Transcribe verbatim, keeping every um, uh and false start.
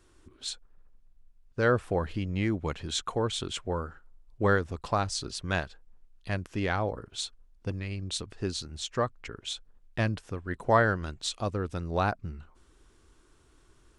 Therefore he knew what his courses were, where the classes met, and the hours, the names of his instructors, and the requirements other than Latin.